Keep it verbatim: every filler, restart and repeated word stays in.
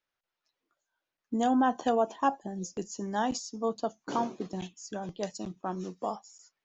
No matter what happens, it's a nice vote of confidence you're getting from your boss.